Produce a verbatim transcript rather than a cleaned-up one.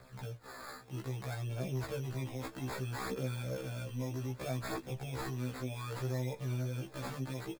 Ik denk aan uh, intelligent hospices, uh, uh, mobiliteitsontwikkelingen voor vooral uh,